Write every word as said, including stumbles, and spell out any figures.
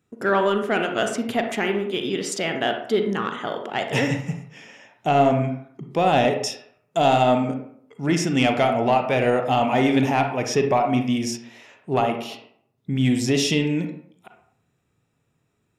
girl in front of us who kept trying to get you to stand up did not help either. um, but um, recently I've gotten a lot better. Um, I even have, like, Sid bought me these, like, musician